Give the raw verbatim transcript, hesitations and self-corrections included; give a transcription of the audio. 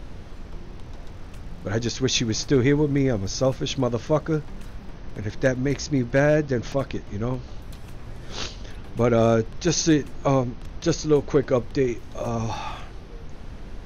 But I just wish he was still here with me. I'm a selfish motherfucker. And if that makes me bad, then fuck it, you know. But uh, just a, um, just a little quick update. Uh,